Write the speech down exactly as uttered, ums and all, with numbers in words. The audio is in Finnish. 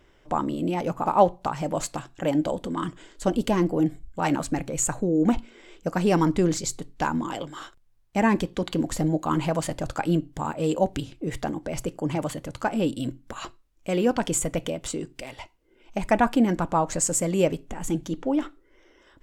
dopamiinia, joka auttaa hevosta rentoutumaan. Se on ikään kuin lainausmerkeissä huume, joka hieman tylsistyttää maailmaa. Eräänkin tutkimuksen mukaan hevoset, jotka imppaa, ei opi yhtä nopeasti kuin hevoset, jotka ei imppaa. Eli jotakin se tekee psyykkeelle. Ehkä Dakinen tapauksessa se lievittää sen kipuja,